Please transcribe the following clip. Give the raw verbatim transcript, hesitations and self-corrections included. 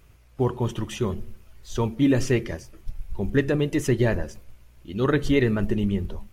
Por construcción, son pilas secas, completamente selladas y no requieren mantenimiento.